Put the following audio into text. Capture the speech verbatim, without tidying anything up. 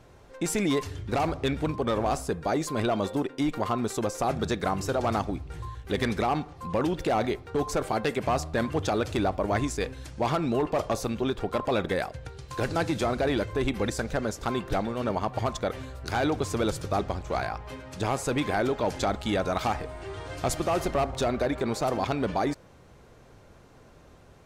इसीलिए ग्राम इनपुन पुनर्वास से बाईस महिला मजदूर एक वाहन में सुबह सात बजे ग्राम से रवाना हुई, लेकिन ग्राम बड़ूद के आगे टोकसर फाटे के पास टेम्पो चालक की लापरवाही से वाहन मोड़ पर असंतुलित होकर पलट गया। घटना की जानकारी लगते ही बड़ी संख्या में स्थानीय ग्रामीणों ने वहां पहुंचकर घायलों को सिविल अस्पताल पहुंचवाया, जहां सभी घायलों का उपचार किया जा रहा है। अस्पताल से प्राप्त जानकारी के अनुसार वाहन में बाईस